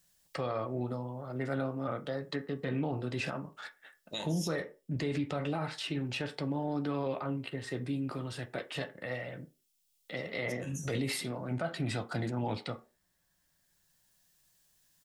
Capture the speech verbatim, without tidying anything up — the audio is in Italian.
uno a livello de- de- de- del mondo, diciamo. Eh sì. Comunque devi parlarci in un certo modo, anche se vincono, se per- cioè, è, è- è bellissimo. Infatti mi sono accanito molto.